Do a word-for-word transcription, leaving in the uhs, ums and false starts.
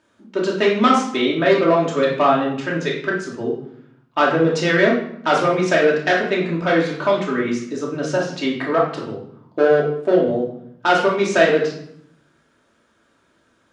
That a thing must be may belong to it by an intrinsic principle, either material, as when we say that everything composed of contraries is of necessity corruptible, or formal, as when we say that